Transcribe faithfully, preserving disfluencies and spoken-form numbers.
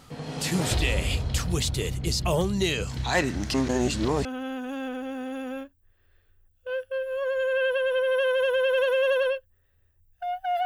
Tuesday Twisted is all new. I didn't kill anyone.